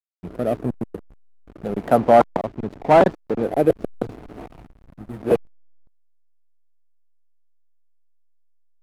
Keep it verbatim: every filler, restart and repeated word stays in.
But often, you know, we come past, often it's quiet, but at other times,